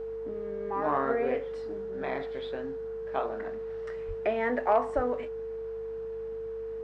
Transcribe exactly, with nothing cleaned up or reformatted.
Margaret, Margaret Masterson Cullinan. And also